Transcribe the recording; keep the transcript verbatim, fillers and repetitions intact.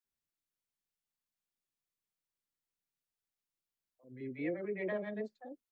BBA में भी data analyst है।